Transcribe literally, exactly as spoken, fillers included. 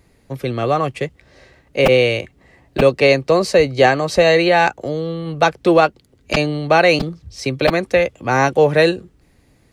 confirmado anoche. Eh, lo que entonces ya no sería un back-to-back en Bahrein, simplemente van a correr